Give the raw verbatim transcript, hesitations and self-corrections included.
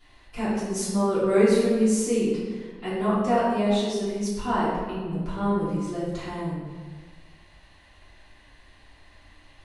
Captain Smollett rose from his seat and knocked out the ashes of his pipe in the palm of his left hand.